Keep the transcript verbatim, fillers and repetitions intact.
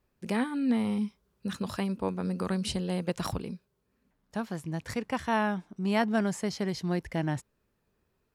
גם אנחנו חיים פה במגורים של בית החולים. טוב, אז נתחיל ככה מיד בנושא שלשמו התכנסת.